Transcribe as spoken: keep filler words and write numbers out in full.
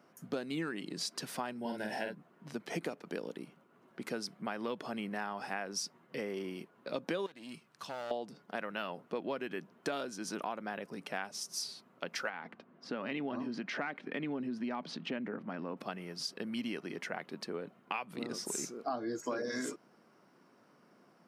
Bunneries to find one that had the pickup ability, because my Lopunny now has a ability called, I don't know, but what it, it does is it automatically casts Attract. So anyone oh. who's attracted, anyone who's the opposite gender of my Lopunny is immediately attracted to it. Obviously, well, obviously.